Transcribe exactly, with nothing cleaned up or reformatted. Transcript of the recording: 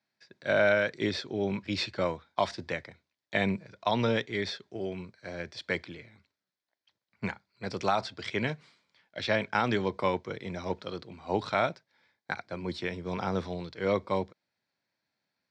uh, is om risico af te dekken. En het andere is om uh, te speculeren. Nou, met dat laatste beginnen. Als jij een aandeel wil kopen in de hoop dat het omhoog gaat, nou, dan moet je, en je wil een aandeel van honderd euro kopen,